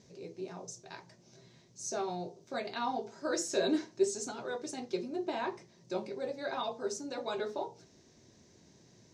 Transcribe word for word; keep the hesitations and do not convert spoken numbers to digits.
gave the owls back. So for an owl person, this does not represent giving them back. Don't get rid of your owl person. They're wonderful.